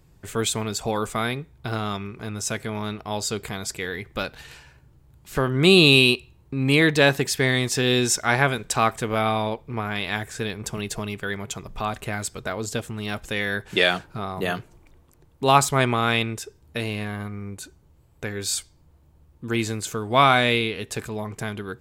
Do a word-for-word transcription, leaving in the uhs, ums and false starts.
The first one is horrifying, um, and the second one also kind of scary. But for me, near-death experiences, I haven't talked about my accident in twenty twenty very much on the podcast, but that was definitely up there. Yeah, um, yeah. Lost my mind, and there's reasons for why. It took a long time to